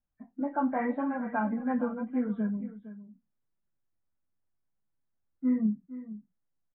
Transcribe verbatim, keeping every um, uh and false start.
मैं कंपैरिजन में बता रही हूँ, मैं दोनों की यूजर हूँ। हम्म।